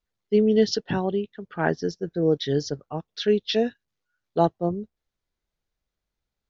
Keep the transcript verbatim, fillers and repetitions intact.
The municipality comprises the villages of Ochtrice, Loppum,